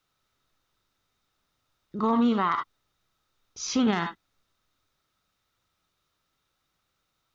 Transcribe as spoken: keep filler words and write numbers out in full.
ゴミは死が